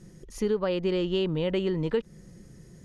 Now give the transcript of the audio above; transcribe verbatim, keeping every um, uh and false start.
சிறு வயதிலேயே மேடையில் நிகழ்